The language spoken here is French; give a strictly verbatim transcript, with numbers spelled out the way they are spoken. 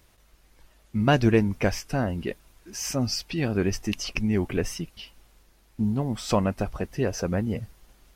Madeleine Castingue s'inspire de l'esthétique néoclassique, non sans l'interpréter à sa manière.